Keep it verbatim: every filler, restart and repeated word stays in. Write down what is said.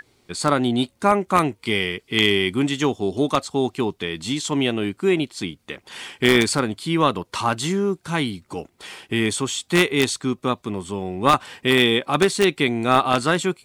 さらに日韓関係、えー、軍事情報包括法協定 ジーソミア の行方について、えー、さらにキーワード多重介護、えー、そして、えー、スクープアップのゾーンは、えー、安倍政権が在職期